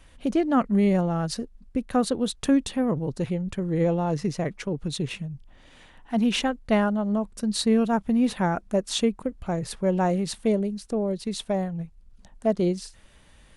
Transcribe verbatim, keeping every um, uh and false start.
He did not realize it because it was too terrible to him to realize his actual position, and he shut down and locked and sealed up in his heart that secret place where lay his feelings towards his family. That is,